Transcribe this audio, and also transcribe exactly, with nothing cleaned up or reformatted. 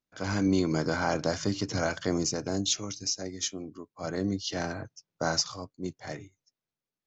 هم میومد و هر دفعه که ترقه میزدن چرت سگشون رو پاره میکرد و از خواب میپرید.